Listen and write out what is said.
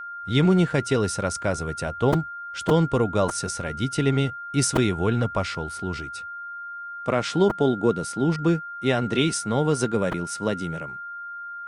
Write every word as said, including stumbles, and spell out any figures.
Ему не хотелось рассказывать о том, что он поругался с родителями и своевольно пошел служить. Прошло полгода службы, и Андрей снова заговорил с Владимиром.